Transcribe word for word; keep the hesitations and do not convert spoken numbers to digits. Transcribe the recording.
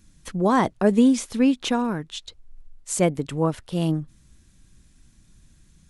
"What are these three charged?" said the Dwarf King.